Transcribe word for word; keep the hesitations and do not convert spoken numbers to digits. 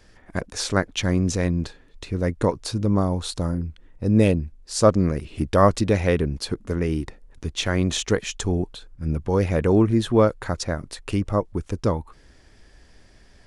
at the slack chain's end till they got to the milestone, and then, suddenly, he darted ahead and took the lead. The chain stretched taut, and the boy had all his work cut out to keep up with the dog.